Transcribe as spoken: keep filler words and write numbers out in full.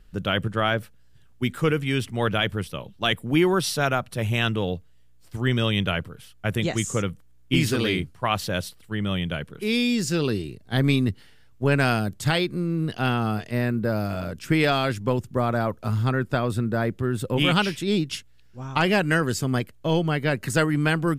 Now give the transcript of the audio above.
the diaper drive. We could have used more diapers, though. Like, we were set up to handle three million diapers. I think yes. we could have easily, easily processed three million diapers. Easily. I mean, when uh, Titan uh, and uh, Triage both brought out one hundred thousand diapers, over each. one hundred each, wow. I got nervous. I'm like, oh, my God, because I remember